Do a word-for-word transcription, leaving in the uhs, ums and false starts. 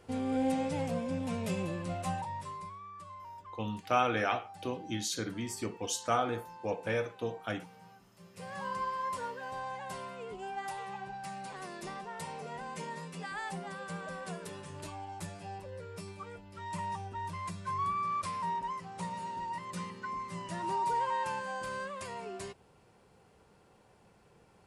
Con tale atto il servizio postale fu aperto ai